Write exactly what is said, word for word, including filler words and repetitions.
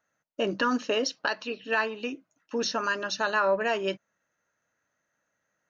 Entonces Patrick Riley puso manos a la obra y